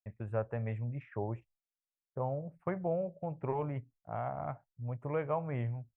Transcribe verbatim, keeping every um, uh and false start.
até mesmo de shows. Então, foi bom o controle, ah, muito legal mesmo.